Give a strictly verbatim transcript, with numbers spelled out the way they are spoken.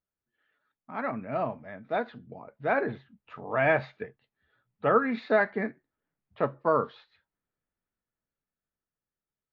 I don't know, man. That's what that is drastic. thirty-second to first.